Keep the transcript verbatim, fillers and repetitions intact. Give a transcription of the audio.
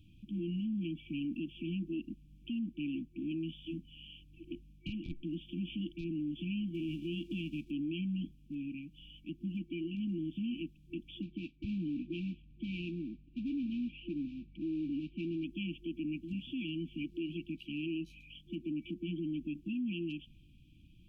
to a normal film, a film with twenty λεπτό, το στρέφω αμμαζέ, δηλαδή η αγαπημένη χώρα. Ακούγεται λάμαζέ, έξω και άμμοργα και δεν είναι άσχημα που μαθαίνουμε και αυτή την εκδοχή. Αν θα υπήρχε κάποια άλλη, θα την εξετάζαμε και εκείνη, αλλά